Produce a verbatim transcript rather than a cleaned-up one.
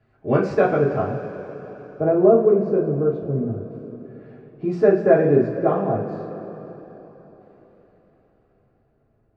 One step at a time. But I love what he says in verse twenty-nine. He says that it is God's